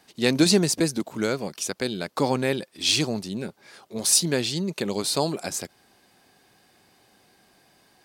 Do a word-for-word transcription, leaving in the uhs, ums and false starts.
Il y a une deuxième espèce de couleuvre qui s'appelle la coronelle girondine. On s'imagine qu'elle ressemble à sa